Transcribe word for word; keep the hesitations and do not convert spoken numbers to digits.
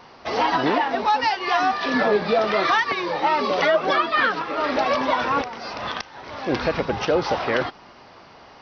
We'll catch up with Joseph here.